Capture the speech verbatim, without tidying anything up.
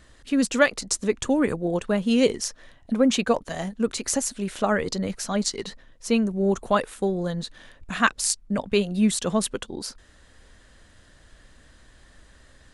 She was directed to the Victoria ward where he is, and when she got there, looked excessively flurried and excited, seeing the ward quite full and perhaps not being used to hospitals.